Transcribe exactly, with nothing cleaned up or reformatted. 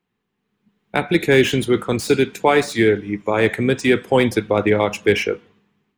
Applications were considered twice yearly by a committee appointed by the Archbishop.